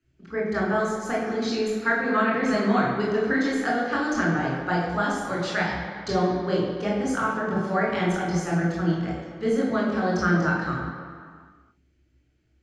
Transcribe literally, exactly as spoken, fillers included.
Grip dumbbells, cycling shoes, heart rate monitors, and more with the purchase of a Peloton bike, Bike Plus, or Tread. Don't wait. Get this offer before it ends on December twenty-fifth. Visit one peloton dot com.